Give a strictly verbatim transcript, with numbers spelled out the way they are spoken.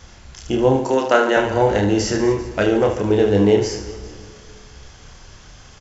Evon Kow Tang Liang Hong and Lee Seng are you not familiar with the names